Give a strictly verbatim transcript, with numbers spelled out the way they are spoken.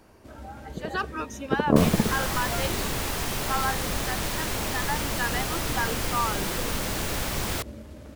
Això és aproximadament el mateix que la limitació mitjana de venus del Sol.